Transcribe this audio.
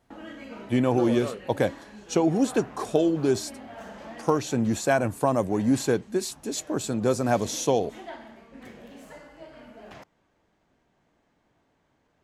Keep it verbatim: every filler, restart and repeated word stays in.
Do you know who he is? Okay. So who's the coldest person you sat in front of where you said, this, this person doesn't have a soul?